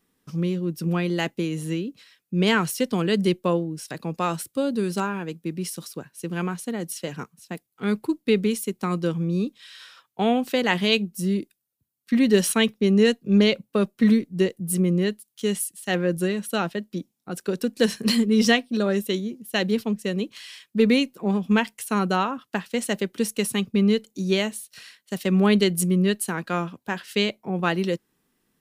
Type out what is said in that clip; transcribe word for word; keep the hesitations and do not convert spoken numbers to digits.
dormir ou du moins l'apaiser. Mais ensuite, on le dépose. Fait qu'on ne passe pas deux heures avec bébé sur soi. C'est vraiment ça la différence. Fait qu'un coup que bébé s'est endormi, on fait la règle du plus de cinq minutes, mais pas plus de dix minutes. Qu'est-ce que ça veut dire, ça, en fait? Puis, en tout cas, tous les gens qui l'ont essayé, ça a bien fonctionné. Bébé, on remarque qu'il s'endort. Parfait, ça fait plus que cinq minutes. Yes. Ça fait moins de dix minutes. C'est encore parfait. On va aller le